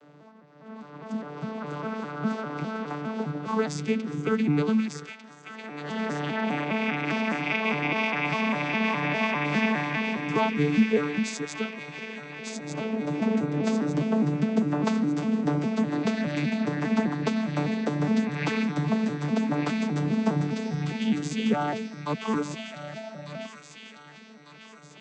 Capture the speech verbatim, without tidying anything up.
Rested thirty millimeters. Dropping bearing system. U C I, upper.